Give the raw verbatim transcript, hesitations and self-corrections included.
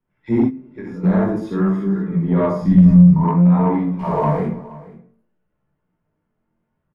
He is an avid surfer in the off-season on Maui, Hawaii.